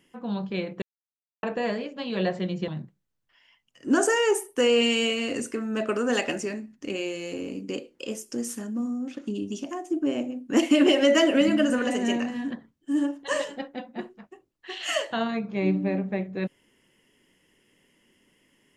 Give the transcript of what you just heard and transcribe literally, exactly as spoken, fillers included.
como que parte de Disney o la Cenicienta. No sé, este, es que me acuerdo de la canción eh, de Esto es amor y dije, ah, sí, me, me, me, me dan, me dieron ganas de ver la Cenicienta. Ok, perfecto.